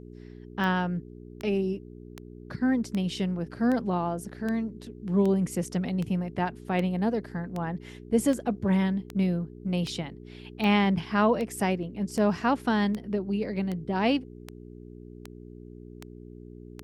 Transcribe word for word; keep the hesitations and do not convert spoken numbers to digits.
um, a current nation with current laws, current ruling system, anything like that, fighting another current one. This is a brand new nation. And how exciting. And so how fun that we are going to dive